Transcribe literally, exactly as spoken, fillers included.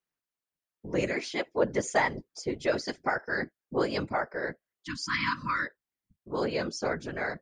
Leadership would descend to Joseph Parker, William Parker, Josiah Hart, William Sojourner,